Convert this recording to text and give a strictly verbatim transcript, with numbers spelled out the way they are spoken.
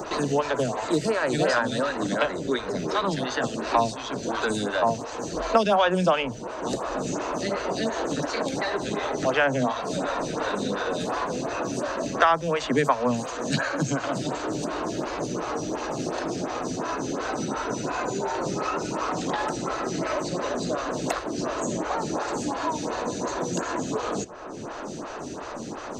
直播应该好。也可以啊，也可以啊，没问题，没问题，录影可以。稍等我一下。好，对对对。好，那我等下回来这边找你。好，现在可以啊。大家跟我一起被访问哦。